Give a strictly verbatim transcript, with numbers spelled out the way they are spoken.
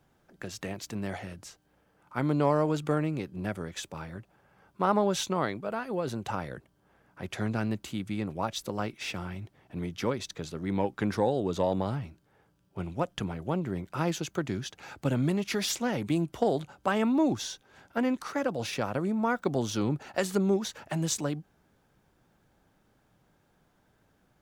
'cause danced in their heads. Our menorah was burning, it never expired. Mama was snoring, but I wasn't tired. I turned on the T V and watched the light shine, and rejoiced 'cause the remote control was all mine. When what to my wondering eyes was produced but a miniature sleigh being pulled by a moose. An incredible shot, a remarkable zoom, as the moose and the sleigh